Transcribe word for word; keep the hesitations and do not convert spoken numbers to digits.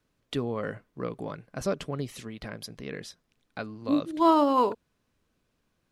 adore Rogue One. I saw it twenty-three times in theaters. I loved. Whoa.